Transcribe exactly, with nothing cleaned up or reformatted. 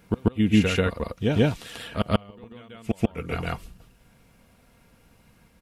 Huge, huge jackpot. jackpot. Yeah. yeah. Uh, we're going down to Florida now.